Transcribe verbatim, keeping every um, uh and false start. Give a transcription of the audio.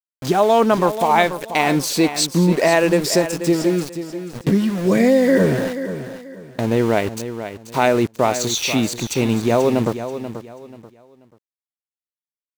Yellow number Yellow five number and six and food six additive sensitivities. Beware. And they write, and they write highly processed cheese containing yellow number.